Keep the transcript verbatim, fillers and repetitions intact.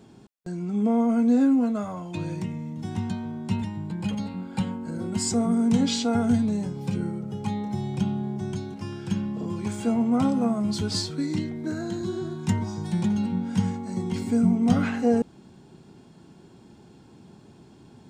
In the morning when I wake and the sun is shining through, oh, you fill my lungs with sweetness and you fill my head.